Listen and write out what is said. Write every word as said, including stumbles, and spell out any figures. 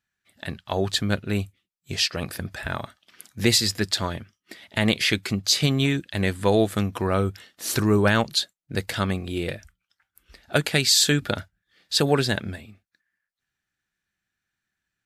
and ultimately your strength and power. This is the time, and it should continue and evolve and grow throughout the coming year. Okay, super. So what does that mean?